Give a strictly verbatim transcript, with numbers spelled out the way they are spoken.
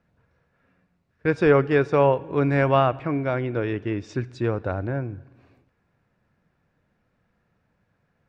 그래서 여기에서 은혜와 평강이 너희에게 있을지어다는